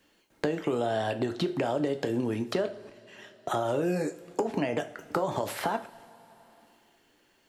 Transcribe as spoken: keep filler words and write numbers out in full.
Tức là được giúp đỡ để tự nguyện chết. Ở Úc này đó có hợp pháp.